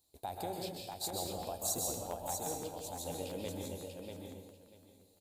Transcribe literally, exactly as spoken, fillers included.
Package, sinon je ne vais pas tisser, c'est pas package, je n'avais jamais vu, jamais vu.